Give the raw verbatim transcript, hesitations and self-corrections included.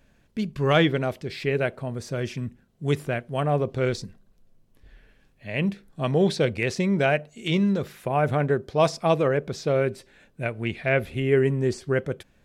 Be brave enough to share that conversation with that one other person. And I'm also guessing that in the five hundred plus other episodes that we have here in this repertoire,